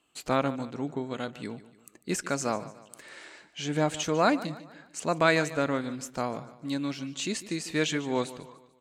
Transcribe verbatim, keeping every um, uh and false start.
старому другу воробью, и сказала: «Живя в чулане, слаба я здоровьем стала, мне нужен чистый и свежий воздух.